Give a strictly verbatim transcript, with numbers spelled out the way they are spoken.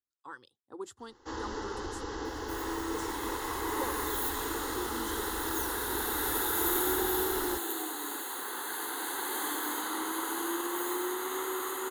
army. At which point, Dumbledore takes the